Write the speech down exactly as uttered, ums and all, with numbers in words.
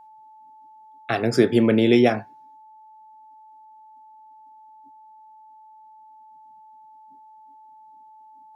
อ่านหนังสือพิมพ์วันนี้หรือยัง